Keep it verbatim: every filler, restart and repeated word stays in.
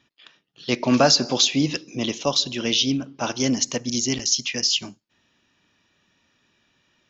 Les combats se poursuivent mais les forces du régime parviennent à stabiliser la situation.